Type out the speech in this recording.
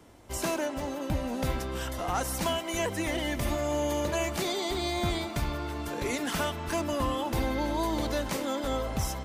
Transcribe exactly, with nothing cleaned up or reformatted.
سرمون اصلا یه دیوونگی این حق ما بوده هست.